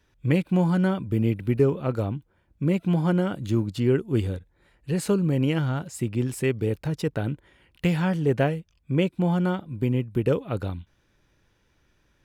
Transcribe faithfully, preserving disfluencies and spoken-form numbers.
McMahon ᱟᱜ ᱵᱤᱱᱤᱰ ᱵᱤᱰᱟᱹᱣ ᱟᱜᱟᱢ, ᱢᱮᱠᱢᱳᱦᱚᱱ ᱟᱜ ᱡᱩᱜᱽᱡᱤᱭᱟᱹᱲ ᱩᱭᱦᱟᱹᱨ, ᱨᱮᱥᱚᱞᱢᱮᱱᱤᱭᱟ ᱟᱜ ᱥᱤᱜᱤᱞ ᱥᱮ ᱵᱮᱨᱛᱷᱟ ᱪᱮᱛᱟᱱ ᱴᱮᱸᱦᱟᱰ ᱞᱮᱫᱟᱭ ᱢᱮᱠᱢᱳᱦᱚᱱ ᱟᱜ ᱵᱤᱱᱤᱰ ᱵᱤᱰᱟᱹᱣ ᱟᱜᱟᱢ ᱾